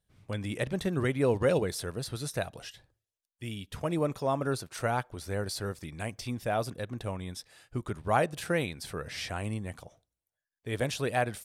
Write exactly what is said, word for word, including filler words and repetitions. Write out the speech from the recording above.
when the Edmonton Radial Railway Service was established. The twenty-one kilometers of track was there to serve the nineteen thousand Edmontonians who could ride the trains for a shiny nickel. They eventually added